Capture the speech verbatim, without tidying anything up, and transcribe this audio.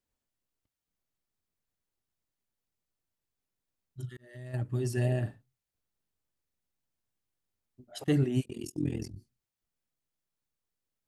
É, pois é. Master League, é isso mesmo.